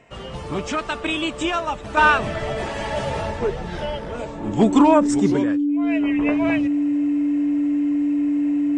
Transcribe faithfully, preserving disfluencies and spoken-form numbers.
Ну что-то прилетело в танк. В Укропске, блядь.